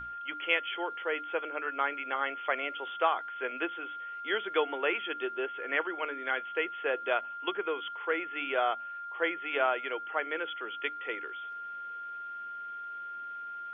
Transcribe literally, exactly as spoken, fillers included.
you can't short trade seven hundred ninety-nine financial stocks. And this is, years ago, Malaysia did this, and everyone in the United States said, uh, look at those crazy, uh, crazy, uh, you know, prime ministers, dictators.